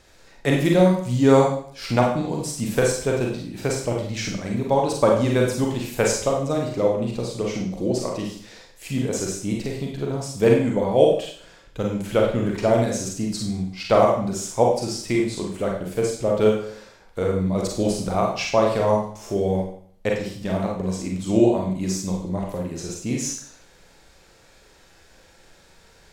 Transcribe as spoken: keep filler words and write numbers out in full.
Entweder wir schnappen uns die Festplatte, die Festplatte, die schon eingebaut ist. Bei dir werden es wirklich Festplatten sein. Ich glaube nicht, dass du da schon großartig viel S S D-Technik drin hast. Wenn überhaupt, dann vielleicht nur eine kleine S S D zum Starten des Hauptsystems und vielleicht eine Festplatte ähm, als großen Datenspeicher. Vor etlichen Jahren hat man das eben so am ehesten noch gemacht, weil die S S Ds